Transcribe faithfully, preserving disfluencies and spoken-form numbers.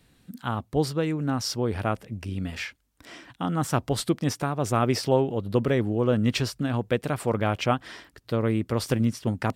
a pozve ju na svoj hrad Gímeš. Anna sa postupne stáva závislou od dobrej vôle nečestného Petra Forgáča, ktorý prostredníctvom